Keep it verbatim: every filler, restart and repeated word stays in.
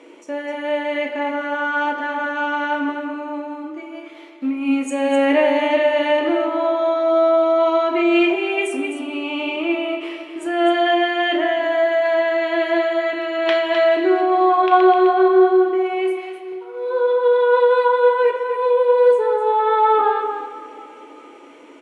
Secata mundi miserere nobis miserere nobis